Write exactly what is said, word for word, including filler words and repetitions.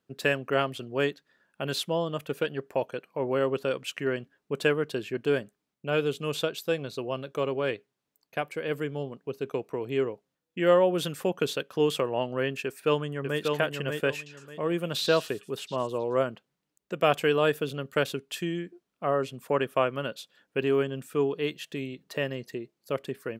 ten grams in weight and is small enough to fit in your pocket or wear without obscuring whatever it is you're doing. Now there's no such thing as the one that got away. Capture every moment with the GoPro Hero. You are always in focus at close or long range if filming your if mates filming catching your mate, a fish or even a selfie with smiles all around. The battery life is an impressive two hours and forty-five minutes, videoing in full H D ten eighty thirty frames